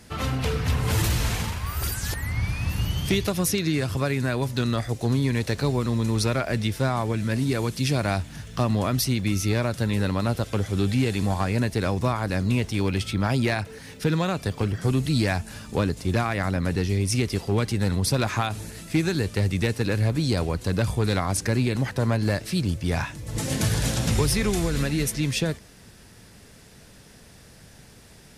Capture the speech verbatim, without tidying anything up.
في تفاصيل أخبارنا، وفد حكومي يتكون من وزراء الدفاع والمالية والتجارة قاموا أمس بزيارة إلى المناطق الحدودية لمعاينة الأوضاع الأمنية والاجتماعية في المناطق الحدودية والاطلاع على مدى جاهزية قواتنا المسلحة في ظل التهديدات الإرهابية والتدخل العسكري المحتمل في ليبيا. وزير المالية سليم شاك